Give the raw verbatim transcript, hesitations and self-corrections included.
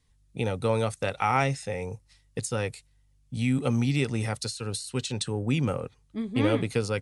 you know, going off that I thing, it's like you immediately have to sort of switch into a we mode, mm-hmm. you know, because like